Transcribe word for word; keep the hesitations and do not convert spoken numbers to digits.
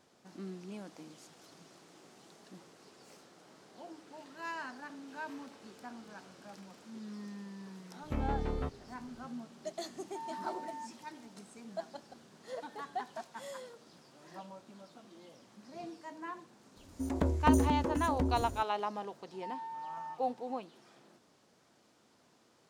うん匂っていいですUmpuga ranggamut itang ranggamut. Ang ranggamut. Awal sikan nagisin na. Ranggamut mo sabi. Ren ka na. Kal kaya ta na o kala kala lama loko dia na. Kung pumoy.